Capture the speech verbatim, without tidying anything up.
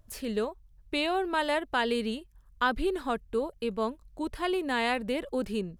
ছিল পেয়োরমালার পালেরি, আভিনহট্ট এবং কুথালি নায়ারদের অধীন।